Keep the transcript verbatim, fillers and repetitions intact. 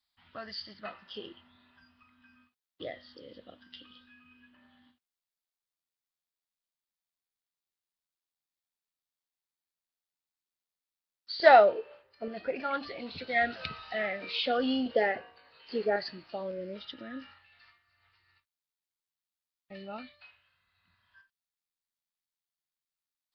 Well, this is about the key. Yes, it is about the key. So, I'm going to quickly go onto Instagram and show you that so you guys can follow me on Instagram. There you are.